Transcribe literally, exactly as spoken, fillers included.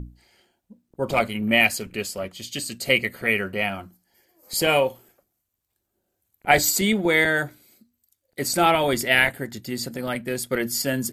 We're talking massive dislike, just, just to take a creator down. So I see where it's not always accurate to do something like this, but it sends